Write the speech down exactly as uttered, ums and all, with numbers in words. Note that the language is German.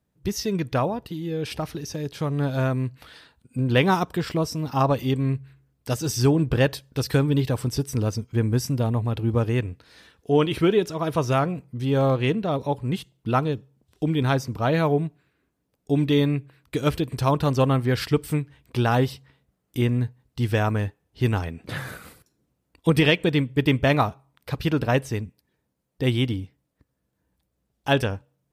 bisschen gedauert. Die Staffel ist ja jetzt schon ähm, länger abgeschlossen, aber eben, das ist so ein Brett, das können wir nicht auf uns sitzen lassen. Wir müssen da noch mal drüber reden. Und ich würde jetzt auch einfach sagen, wir reden da auch nicht lange um den heißen Brei herum, um den geöffneten Towntown, sondern wir schlüpfen gleich in die Wärme hinein. Und direkt mit dem, mit dem Banger, Kapitel dreizehn, der Jedi. Alter,